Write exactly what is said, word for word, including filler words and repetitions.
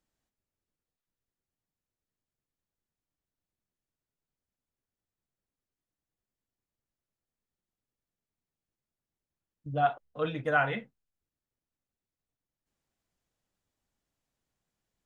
لا، قول لي كده عليه.